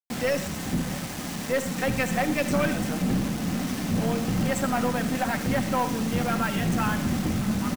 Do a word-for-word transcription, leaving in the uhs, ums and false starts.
des, des Dreckes heimgezahlt. Und erst einmal noch beim Villacher Kirchtag und hier werden wir jetzt sagen,